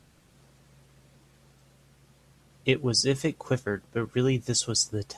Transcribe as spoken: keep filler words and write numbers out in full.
It was if it quivered, but really this was the test.